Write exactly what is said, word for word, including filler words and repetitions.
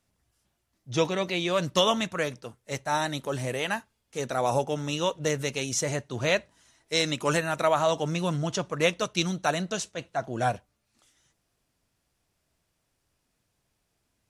Yo creo que yo en todos mis proyectos está Nicole Gerena, que trabajó conmigo desde que hice Head to Head. Eh, Nicole Gerena ha trabajado conmigo en muchos proyectos, tiene un talento espectacular.